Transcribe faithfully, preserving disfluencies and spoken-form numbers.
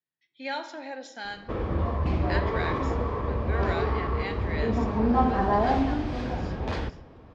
He also had a son, Atrax, with Bura and Andreas.